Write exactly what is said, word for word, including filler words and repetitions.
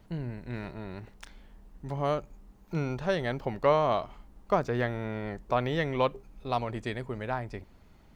อืมอืมอืมเพราะอืมถ้าอย่างนั้นผมก็ก็อาจจะยังตอนนี้ยังลดลาโมทิจินให้คุณไม่ได้จริง